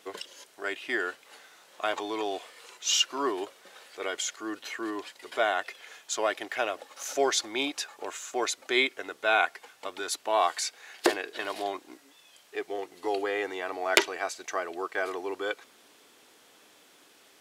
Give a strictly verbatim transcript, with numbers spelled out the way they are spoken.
right here, I have a little screw that I've screwed through the back so I can kind of force meat or force bait in the back of this box, and it, and it won't it won't go away, and the animal actually has to try to work at it a little bit.